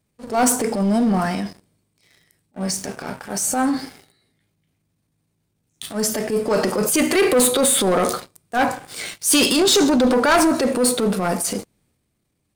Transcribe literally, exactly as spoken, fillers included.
Пластику немає. Ось така краса. Ось такий котик. Оці три по сто сорок. Так? Всі інші буду показувати по сто двадцять.